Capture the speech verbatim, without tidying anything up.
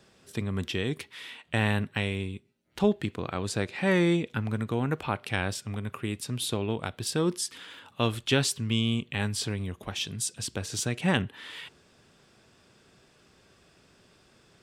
thingamajig, and I told people, I was like, hey, I'm going to go on the podcast. I'm going to create some solo episodes of just me answering your questions as best as I can.